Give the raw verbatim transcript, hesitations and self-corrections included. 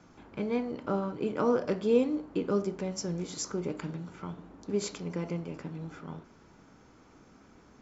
and then uh, it all again it all depends on which school they're coming from which kindergarten they're coming from